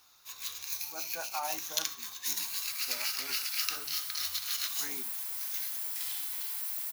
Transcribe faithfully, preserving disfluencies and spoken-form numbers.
What the eye doesn't see, the heart doesn't read.